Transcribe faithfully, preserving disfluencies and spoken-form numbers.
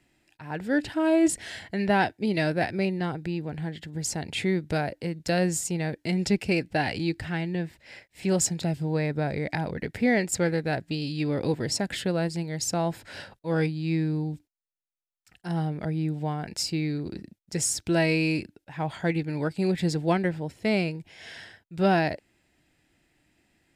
advertise, and that, you know, that may not be one hundred percent true, but it does, you know, indicate that you kind of feel some type of way about your outward appearance, whether that be you are over sexualizing yourself, or you um or you want to display how hard you've been working, which is a wonderful thing. But